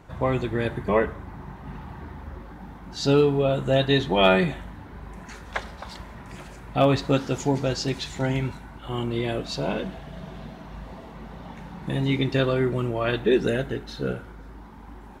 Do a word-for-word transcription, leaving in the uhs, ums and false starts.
acquire the graphic art. So uh, that is why I always put the four by six frame on the outside. And you can tell everyone why I do that. It's uh,